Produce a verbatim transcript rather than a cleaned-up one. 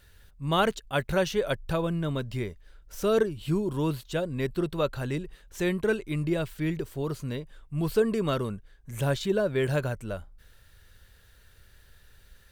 मार्च अठराशे अठ्ठावन्न मध्ये सर ह्यू रोजच्या नेतृत्वाखालील सेंट्रल इंडिया फील्ड फोर्सने मुसंडी मारून झाशीला वेढा घातला.